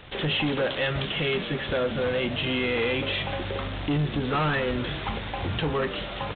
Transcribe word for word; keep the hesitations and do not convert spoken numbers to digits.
Toshiba M K six thousand eight G A H is designed to work